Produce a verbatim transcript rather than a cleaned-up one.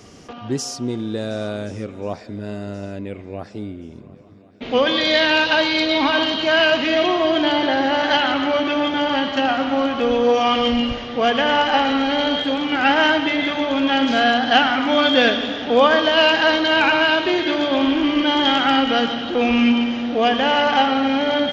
بسم الله الرحمن الرحيم قل يا أيها الكافرون لا أعبد ما تعبدون ولا أنتم عابدون ما أعبد ولا أنا عابد ما عبدتم ولا أنتم